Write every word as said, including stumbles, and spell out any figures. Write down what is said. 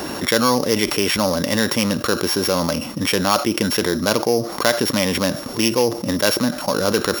for general, educational, and entertainment purposes only, and should not be considered medical, practice management, legal, investment, or other professional